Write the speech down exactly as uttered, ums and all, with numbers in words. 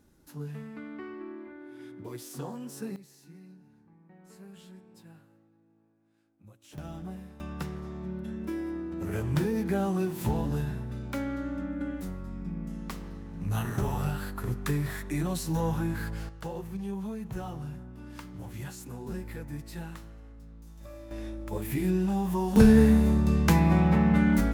бо й сонце і сіль – це життя. Ночами ремигали воли на рогах крутих і розлогих, повню гойдали, мов яснолике дитя. Повільно воли